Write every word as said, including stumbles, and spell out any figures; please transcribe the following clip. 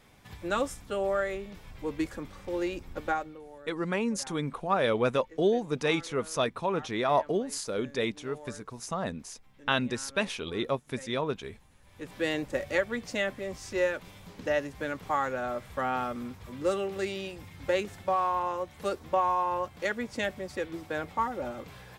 No story will be complete about Norris. It remains to inquire whether all the data of psychology are also data of physical science, and especially of physiology. It's been to every championship that he's been a part of, from Little League, baseball, football, every championship he's been a part of.